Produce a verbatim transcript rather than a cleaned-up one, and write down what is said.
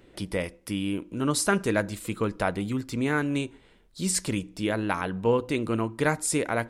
architetti. Nonostante la difficoltà degli ultimi anni, gli iscritti all'albo tengono, grazie alla